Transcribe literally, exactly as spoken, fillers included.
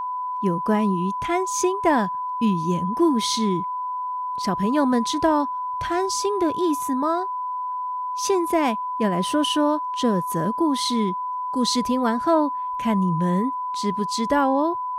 有关于贪心的寓言故事。小朋友们知道贪心的意思吗？现在要来说说这则故事，故事听完后，看你们知不知道哦。